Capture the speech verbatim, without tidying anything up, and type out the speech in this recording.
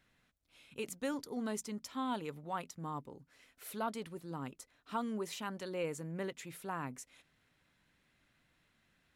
It's built almost entirely of white marble, flooded with light, hung with chandeliers and military flags.